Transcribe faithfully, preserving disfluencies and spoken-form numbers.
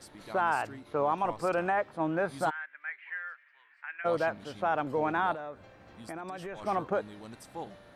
side. So I'm going to put an X on this side to make sure I know that's the side I'm going out of. And I'm just going to put